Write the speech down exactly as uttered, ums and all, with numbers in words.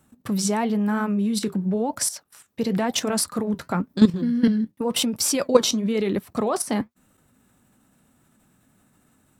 взяли на Music Box в передачу «Раскрутка». Mm-hmm. В общем, все очень верили в кроссы.